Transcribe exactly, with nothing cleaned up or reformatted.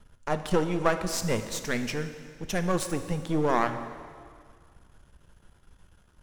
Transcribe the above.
I'd kill you like a snake, stranger, which I mostly think you are.